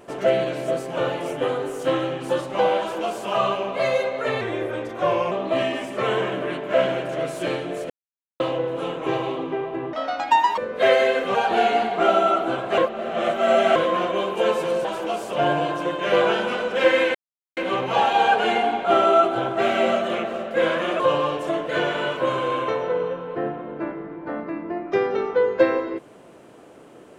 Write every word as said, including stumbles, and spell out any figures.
Jesus Christ, Jesus Christ the Son, be brave and come, be brave, repent your sins, help the wrong. Give a neighbor the heaven, voices of the soul together, give a calling of the heaven, get it all together.